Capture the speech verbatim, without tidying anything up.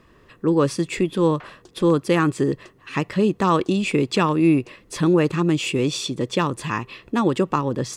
如果是去做做这样子，还可以到医学教育成为他们学习的教材，那我就把我的